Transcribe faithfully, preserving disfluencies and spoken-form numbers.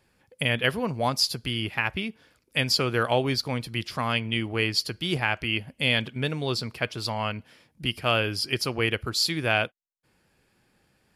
And everyone wants to be happy, and so they're always going to be trying new ways to be happy, and minimalism catches on because it's a way to pursue that.